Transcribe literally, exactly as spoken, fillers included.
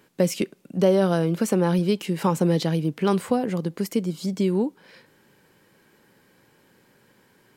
Parce que d'ailleurs, une fois, ça m'est arrivé que... Enfin, ça m'est déjà arrivé plein de fois, genre de poster des vidéos